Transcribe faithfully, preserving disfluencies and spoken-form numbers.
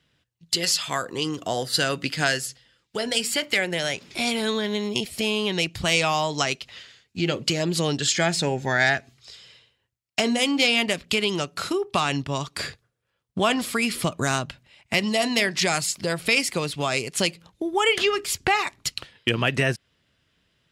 disheartening also because when they sit there and they're like, I don't want anything, and they play all like, you know, damsel in distress over it, and then they end up getting a coupon book, one free foot rub, and then they're just, their face goes white. It's like, well, what did you expect? You know, my dad's